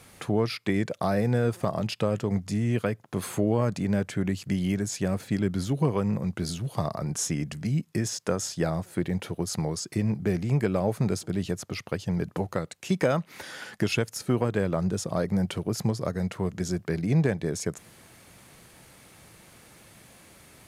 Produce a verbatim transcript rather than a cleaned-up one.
Tor steht eine Veranstaltung direkt bevor, die natürlich wie jedes Jahr viele Besucherinnen und Besucher anzieht. Wie ist das Jahr für den Tourismus in Berlin gelaufen? Das will ich jetzt besprechen mit Burkhard Kicker, Geschäftsführer der landeseigenen Tourismusagentur Visit Berlin, denn der ist jetzt